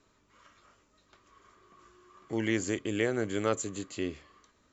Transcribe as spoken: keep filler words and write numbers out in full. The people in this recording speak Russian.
у лизы и лены двенадцать детей